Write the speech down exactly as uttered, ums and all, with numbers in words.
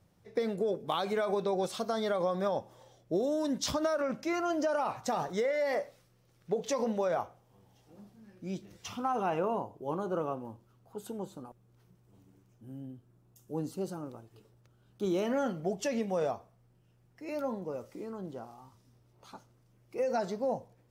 뺑곡 마귀라고도 하고 사단이라고 하며 온 천하를 꿰는 자라. 자, 얘 목적은 뭐야? 이 천하가요, 원어 들어가면 코스모스 나와. 음, 온 세상을 가리켜. 얘는 목적이 뭐야? 꿰는 거야, 꿰는 자. 다 꿰가지고